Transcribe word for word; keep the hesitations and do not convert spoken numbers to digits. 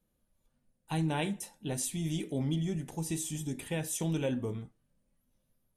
Einheit l'a suivi au milieu du processus de création de l'album.